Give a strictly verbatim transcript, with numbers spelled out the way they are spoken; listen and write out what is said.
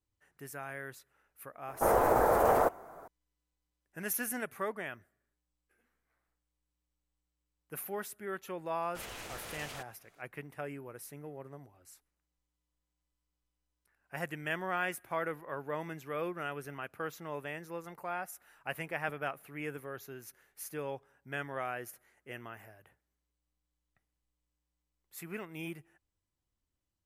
desires for us. And this isn't a program. The four spiritual laws are fantastic. I couldn't tell you what a single one of them was. I had to memorize part of our Romans Road when I was in my personal evangelism class. I think I have about three of the verses still memorized in my head. See, we don't need